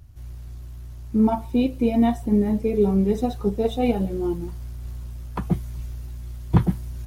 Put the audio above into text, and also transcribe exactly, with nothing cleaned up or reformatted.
McPhee tiene ascendencia irlandesa, escocesa y alemana.